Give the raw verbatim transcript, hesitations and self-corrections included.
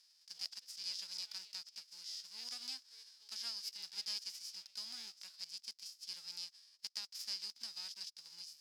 отслеживания контактов высшего уровня. Пожалуйста, наблюдайте за симптомами, проходите тестирование. Это абсолютно важно, чтобы мы